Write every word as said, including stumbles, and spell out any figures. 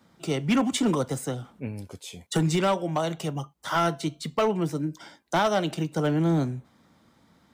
이렇게 밀어붙이는 것 같았어요. 음, 그치. 전진하고 막 이렇게 막 다 짓밟으면서 나아가는 캐릭터라면은